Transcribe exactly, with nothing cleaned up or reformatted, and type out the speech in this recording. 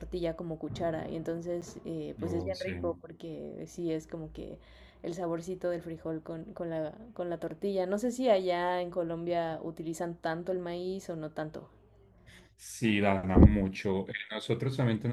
tortilla como cuchara y entonces eh, pues es Oh, bien rico sí. porque sí es como que el saborcito del frijol con, con la, con la tortilla. No sé si allá en Colombia utilizan tanto el maíz o no tanto. Sí, Dana, mucho. Eh, Nosotros también tenemos